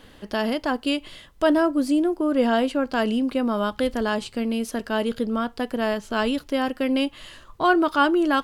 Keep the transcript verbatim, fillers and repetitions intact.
करता है ताकि पनाह गुज़ीनों को रिहाइश और तालीम के मौक़े तलाश करने, सरकारी खिदमात तक रसाई इख्तियार करने और मकामी